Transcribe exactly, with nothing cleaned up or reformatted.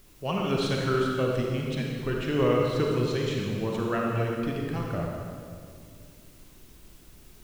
One of the centers of the ancient Quechua civilization was around Lake Titicaca.